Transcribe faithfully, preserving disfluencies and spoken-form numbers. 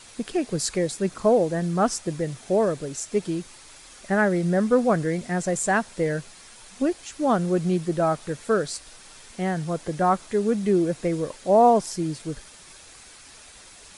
The cake was scarcely cold and must have been horribly sticky, and I remember wondering as I sat there which one would need the doctor first, and what the doctor would do if they were all seized with